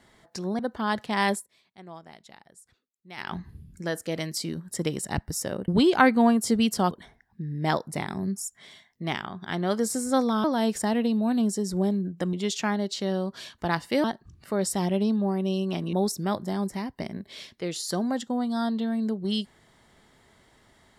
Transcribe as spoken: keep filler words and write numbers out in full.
link the podcast and all that jazz. Now, let's get into today's episode. We are going to be talking meltdowns. Now, I know this is a lot, like Saturday mornings is when the, you're just trying to chill, but I feel like for a Saturday morning and most meltdowns happen. There's so much going on during the week.